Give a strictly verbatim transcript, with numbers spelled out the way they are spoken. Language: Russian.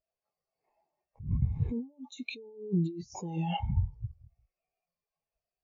Мультики Диснея.